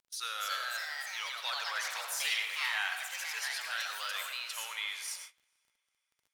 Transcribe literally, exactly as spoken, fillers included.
It's a, you know, plot device called Saving the Cat, and this is kind of like Tony's